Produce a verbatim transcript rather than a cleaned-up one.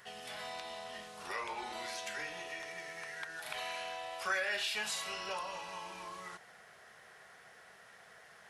grows drear, precious Lord.